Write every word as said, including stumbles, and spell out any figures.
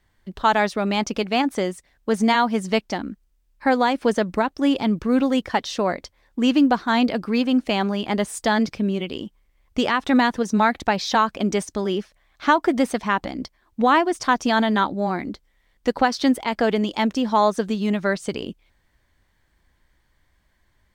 Pottar's romantic advances was now his victim. Her life was abruptly and brutally cut short, leaving behind a grieving family and a stunned community. The aftermath was marked by shock and disbelief. How could this have happened? Why was Tatiana not warned? The questions echoed in the empty halls of the university.